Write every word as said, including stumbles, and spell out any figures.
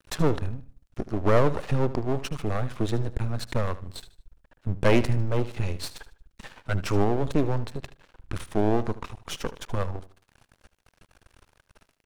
told him that the well that held the water of life was in the palace gardens, and bade him make haste, and draw what he wanted before the clock struck twelve.